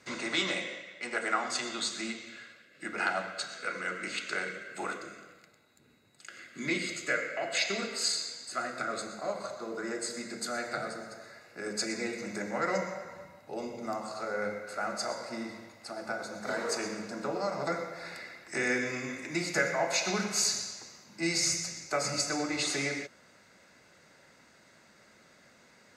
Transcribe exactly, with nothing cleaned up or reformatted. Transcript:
Gewinne in der Finanzindustrie überhaupt ermöglicht wurden. Nicht der Absturz zweitausendacht oder jetzt wieder zweitausendzehn elf mit dem Euro und nach äh, Frau Zacki zweitausenddreizehn mit dem Dollar, oder? Ähm, nicht der Absturz ist das historisch sehr